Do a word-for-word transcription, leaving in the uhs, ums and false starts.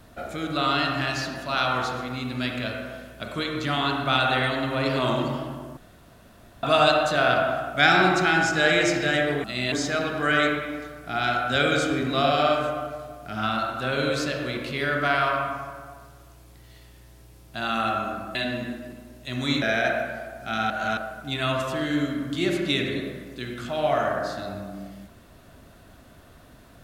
Food Lion has some flowers if you need to make a, a quick jaunt by there on the way home. But uh, Valentine's Day is a day where we celebrate uh, those we love, uh, those that we care about, um, and and we that uh, uh, you know through gift giving, through cards and